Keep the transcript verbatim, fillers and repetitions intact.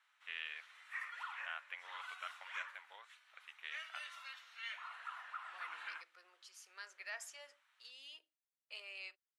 Eh, nada, tengo total confianza en vos, así que ánimo. Bueno, Miguel, pues muchísimas gracias y... Eh,